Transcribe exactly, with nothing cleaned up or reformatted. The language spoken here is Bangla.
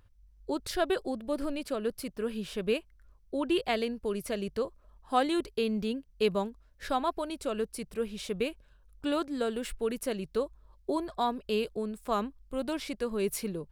উৎসবে উদ্বোধনী চলচ্চিত্র হিসেবে উডি অ্যালেন পরিচালিত হলিউড এন্ডিং এবং সমাপনী চলচ্চিত্র হিসেবে ক্লোদ ল্যালুশ পরিচালিত উন অম এ উন ফেম প্রদর্শিত হয়েছিল।